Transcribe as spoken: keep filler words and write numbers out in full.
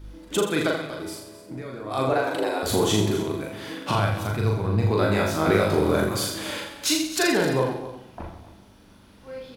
ちょっと痛かったです。ではでは、あぐらかきながら送信ということで、はい、酒どころ猫ダニアさんありがとうございます。ちっちゃい何が